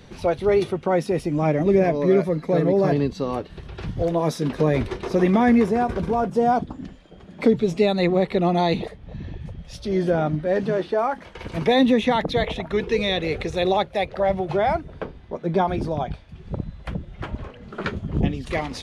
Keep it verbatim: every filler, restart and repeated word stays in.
So it's ready for processing later. And look at that, all beautiful that, and clean. All clean that, inside. All nice and clean. So the ammonia's out, the blood's out. Cooper's down there working on a Stu's um, banjo shark. And banjo sharks are actually a good thing out here because they like that gravel ground, what the gummies like. And he's going